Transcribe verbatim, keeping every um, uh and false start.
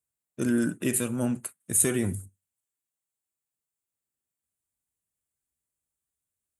الإيثر ممكن إثيريوم.